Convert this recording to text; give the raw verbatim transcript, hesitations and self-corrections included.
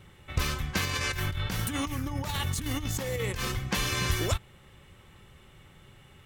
Do you know what to say?